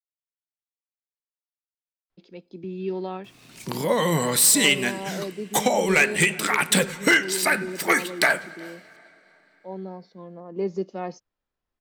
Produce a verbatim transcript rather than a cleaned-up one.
Ekmek gibi yiyorlar. Rosinen, Kohlenhydrate, Hülsenfrüchte. Ondan sonra lezzet versin